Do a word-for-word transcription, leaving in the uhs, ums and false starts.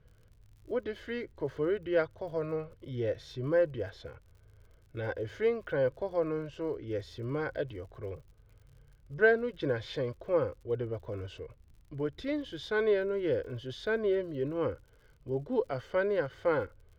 Wode firi Koforidua kɔ hɔ no yɛ sima aduasa, na efiri Nkran kɔ hɔ no nso yɛ sima aduokron. Brɛ no gyina hyɛn ko a wode bɛkɔ no so. Boti nsusaneɛ no yɛ nsusaneɛ mmienu a wogu afa ne afa a